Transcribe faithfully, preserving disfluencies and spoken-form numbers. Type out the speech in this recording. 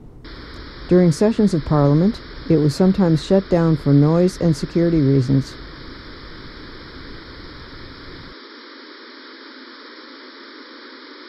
During sessions of Parliament, it was sometimes shut down for noise and security reasons.